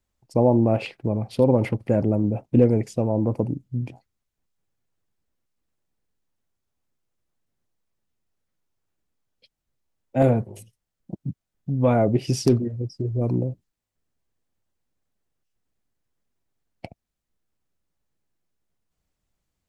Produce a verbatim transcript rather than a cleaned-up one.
Zamanla aşıktı bana. Sonradan çok değerlendi. Bilemedik zamanda tabii. Evet. Bayağı bir hissediyorum ben de.